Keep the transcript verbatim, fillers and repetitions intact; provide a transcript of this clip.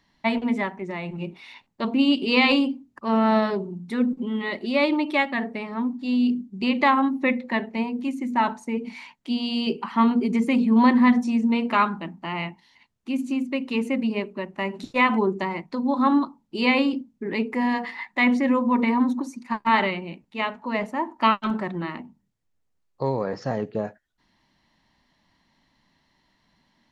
AI में जाते जाएंगे। कभी एआई, जो एआई में क्या करते हैं हम कि डेटा हम फिट करते हैं किस हिसाब से कि हम जैसे ह्यूमन हर चीज में काम करता है, किस चीज पे कैसे बिहेव करता है, क्या बोलता है, तो वो हम एआई एक टाइप से रोबोट है, हम उसको सिखा रहे हैं कि आपको ऐसा काम करना है। ओ, ऐसा है क्या?